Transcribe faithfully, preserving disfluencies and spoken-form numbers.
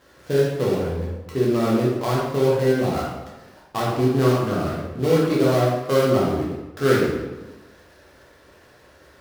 Says the one to the moment I saw her last, I did not know, nor did I for a moment dream